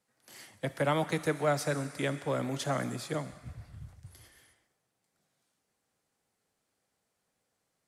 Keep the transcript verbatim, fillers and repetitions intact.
Esperamos que este pueda ser un tiempo de mucha bendición.